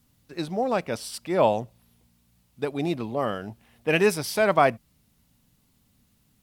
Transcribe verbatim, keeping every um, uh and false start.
is more like a skill that we need to learn than it is a set of ideas